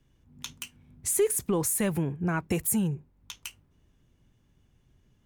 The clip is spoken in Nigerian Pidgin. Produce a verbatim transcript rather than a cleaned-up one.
six plus seven na thirteen.